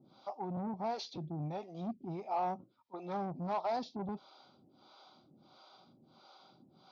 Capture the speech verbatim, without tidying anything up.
au nord-est de Melnik et à au nord-nord-est de